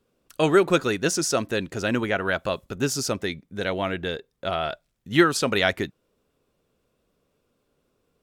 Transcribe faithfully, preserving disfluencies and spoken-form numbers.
Oh, real quickly, this is something, because I know we got to wrap up, but this is something that I wanted to, uh, you're somebody I could